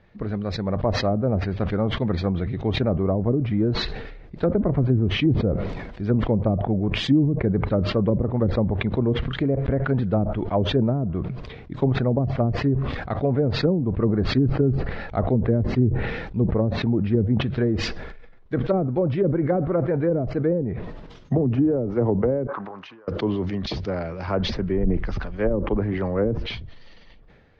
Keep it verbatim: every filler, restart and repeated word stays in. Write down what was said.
Por exemplo, na semana passada, na sexta-feira, nós conversamos aqui com o senador Álvaro Dias. Então, até para fazer justiça, fizemos contato com o Guto Silva, que é deputado estadual, para conversar um pouquinho conosco, porque ele é pré-candidato ao Senado. E como se não bastasse, a convenção do Progressistas acontece no próximo dia vinte e três. Deputado, bom dia, obrigado por atender a C B N. Bom dia, Zé Roberto, bom dia a todos os ouvintes da, da Rádio C B N Cascavel, toda a região oeste.